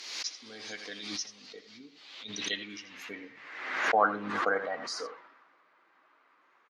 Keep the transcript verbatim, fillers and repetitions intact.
made her television debut in the television film "Falling for a Dancer".